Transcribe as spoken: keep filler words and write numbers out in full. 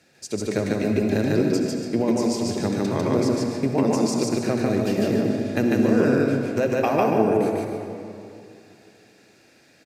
to become independent. He wants us to become autonomous. He wants us to become like Him and learn that our work